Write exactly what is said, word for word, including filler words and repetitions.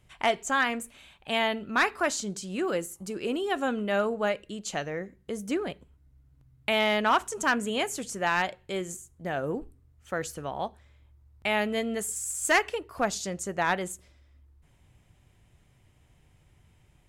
at times. And my question to you is, do any of them know what each other is doing? And oftentimes the answer to that is no, first of all. And then the second question to that is,